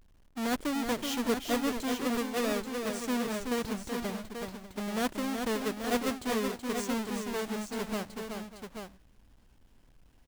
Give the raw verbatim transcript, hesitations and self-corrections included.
Nothing that she would ever do in the world would seem important to them, and nothing they would ever do would seem important to her.